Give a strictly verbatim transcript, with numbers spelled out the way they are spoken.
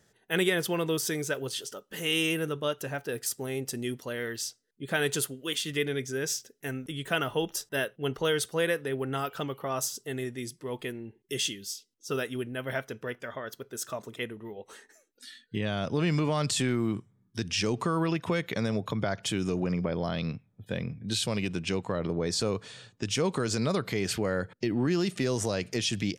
And again, it's one of those things that was just a pain in the butt to have to explain to new players. You kind of just wish it didn't exist, and you kind of hoped that when players played it, they would not come across any of these broken issues, so that you would never have to break their hearts with this complicated rule. Yeah, let me move on to the Joker really quick, and then we'll come back to the winning by lying thing. Just want to get the Joker out of the way. So the Joker is another case where it really feels like it should be